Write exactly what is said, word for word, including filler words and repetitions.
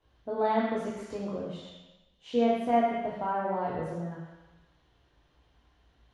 The lamp was extinguished. She had said that the firelight was enough.